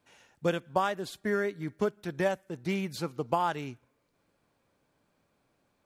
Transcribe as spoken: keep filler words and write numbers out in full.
But if by the Spirit you put to death the deeds of the body,